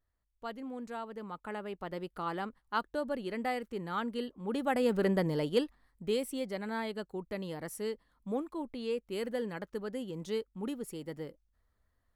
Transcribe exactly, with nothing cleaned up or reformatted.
பதிமூன்றாவது மக்களவை பதவிக்காலம் அக்டோபர் இரண்டாயிரத்து நான்கில் முடிவடையவிருந்த நிலையில், தேசிய ஜனநாயக கூட்டணி அரசு முன்கூட்டியே தேர்தல் நடத்துவது என்று முடிவு செய்தது.